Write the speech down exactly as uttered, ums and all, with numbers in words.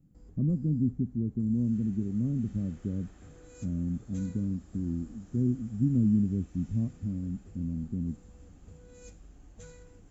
I'm not going to do shift work anymore. I'm going to get a nine to five job, and I'm going to go do my university part-time, and I'm going to